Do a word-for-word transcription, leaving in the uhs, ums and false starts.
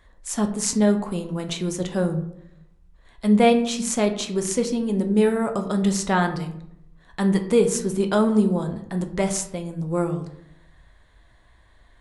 sighed the Snow Queen when she was at home. And then she said she was sitting in the mirror of understanding, and that this was the only one and the best thing in the world.